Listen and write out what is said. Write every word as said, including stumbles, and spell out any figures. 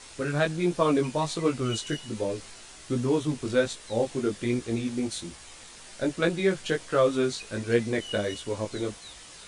but it had been found impossible to restrict the ball to those who possessed or could obtain an evening suit, and plenty of check trousers and red neckties were hopping up